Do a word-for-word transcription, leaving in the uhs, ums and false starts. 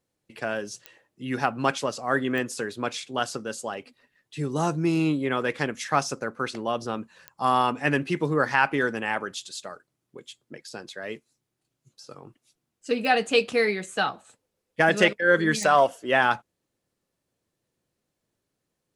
because you have much less arguments. There's much less of this, like, do you love me? You know, they kind of trust that their person loves them. Um, and then people who are happier than average to start, which makes sense, right? So, so you got to take care of yourself. Got to take care of yourself. Yeah.